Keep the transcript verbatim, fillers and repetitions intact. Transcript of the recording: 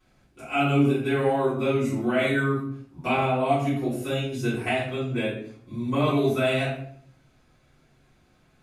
I know that there are those rare biological things that happen that muddle that.